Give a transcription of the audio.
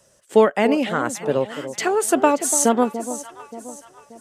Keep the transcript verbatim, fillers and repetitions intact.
For any hospital, tell us about some of them.